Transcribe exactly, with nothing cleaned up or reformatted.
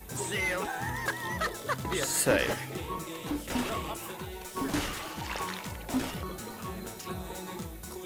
Save.